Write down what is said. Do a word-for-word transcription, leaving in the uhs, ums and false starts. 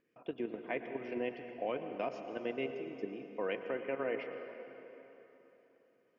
adopted using hydrogenated oil, thus eliminating the need for refrigeration.